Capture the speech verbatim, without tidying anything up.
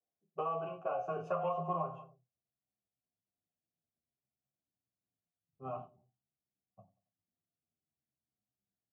Vamos brincar. Você, você aposta por onde? Ah,